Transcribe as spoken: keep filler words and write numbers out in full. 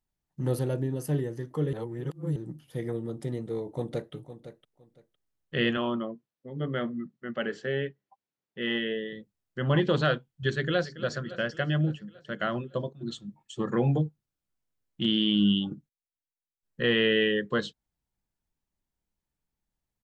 No son las mismas salidas del colegio, pero pues, seguimos manteniendo contacto, contacto, contacto. Eh, no, no, no, me, me- me parece eh, bien bonito. O sea, yo sé que las, las amistades cambian mucho. O sea, cada uno toma como que su, su rumbo y eh, pues